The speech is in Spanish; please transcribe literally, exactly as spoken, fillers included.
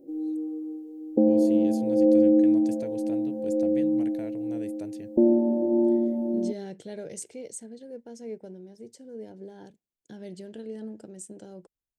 O si es una situación que no te está gustando, pues también marcar una distancia. Ya, claro, es que, ¿sabes lo que pasa? Que cuando me has dicho lo de hablar, a ver, yo en realidad nunca me he sentado